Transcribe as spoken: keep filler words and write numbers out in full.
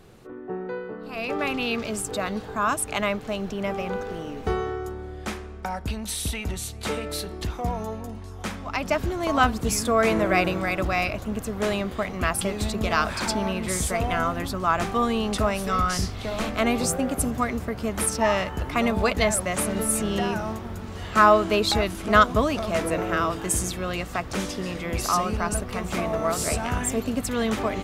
Hey, my name is Jen Prosk, and I'm playing Dina Van Cleve. I can see this takes a toll. Well, I definitely loved the story and the writing right away. I think it's a really important message to get out to teenagers right now. There's a lot of bullying going on, and I just think it's important for kids to kind of witness this and see how they should not bully kids and how this is really affecting teenagers all across the country and the world right now. So I think it's really important.